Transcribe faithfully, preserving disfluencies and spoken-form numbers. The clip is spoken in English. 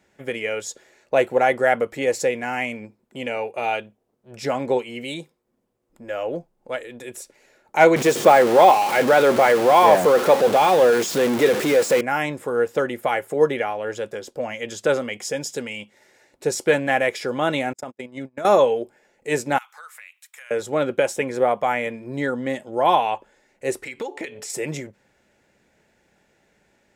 videos. Like, would I grab a P S A nine, you know, uh, Jungle Eevee? No. It's, I would just buy raw. I'd rather buy raw yeah. for a couple dollars than get a P S A nine for thirty-five dollars, forty dollars at this point. It just doesn't make sense to me to spend that extra money on something you know is not perfect. Because one of the best things about buying near mint raw is people could send you